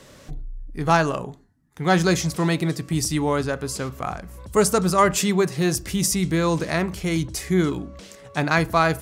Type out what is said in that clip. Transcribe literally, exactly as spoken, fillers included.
Ivilo. Congratulations for making it to P C Wars Episode five. First up is Archie with his P C build M K two, an i five